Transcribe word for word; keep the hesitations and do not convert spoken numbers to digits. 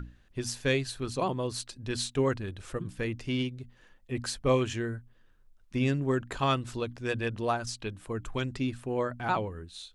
His face was almost distorted from fatigue, exposure, the inward conflict that had lasted for twenty-four hours.